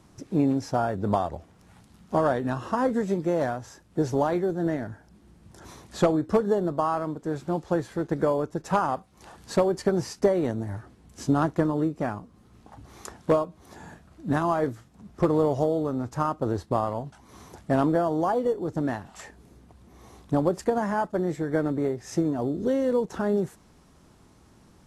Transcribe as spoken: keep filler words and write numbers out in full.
inside the bottle. All right, now hydrogen gas is lighter than air. So we put it in the bottom, but there's no place for it to go at the top, so it's going to stay in there. It's not going to leak out. Well, now I've put a little hole in the top of this bottle, and I'm going to light it with a match. Now what's going to happen is you're going to be seeing a little tiny